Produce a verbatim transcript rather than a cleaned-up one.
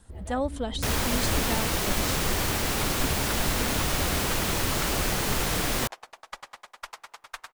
A dull flush suffused the dark face.